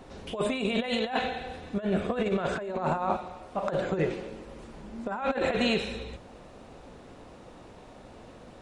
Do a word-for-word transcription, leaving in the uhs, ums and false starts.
وفيه ليلة من حرم خيرها فقد حرم. فهذا الحديث